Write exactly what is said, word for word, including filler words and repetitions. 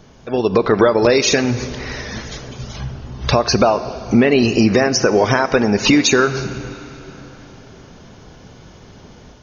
The book of Revelation talks about many events that will happen in the future.